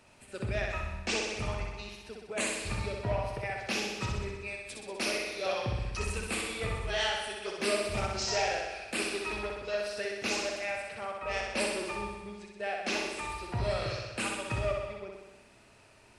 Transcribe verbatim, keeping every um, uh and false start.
The best, going on it east to west. Your boss has moved tuning into a radio. It's a sea of glass and your world's about to shatter. Looking through a blood-stained corner as combat over roof music that voices to love. I'm above you and